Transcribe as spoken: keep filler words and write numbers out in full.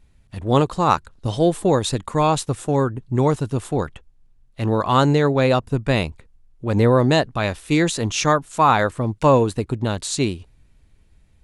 At one o'clock, the whole force had crossed the ford north of the fort and were on their way up the bank when they were met by a fierce and sharp fire from foes they could not see.